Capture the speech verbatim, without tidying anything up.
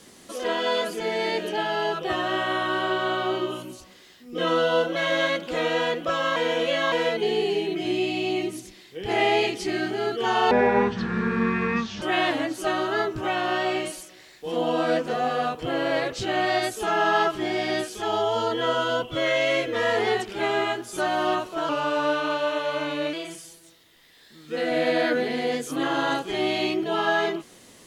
As it abounds, no man can by any means pay to God ransom price for the purchase of his soul. No payment can suffice. There is nothing one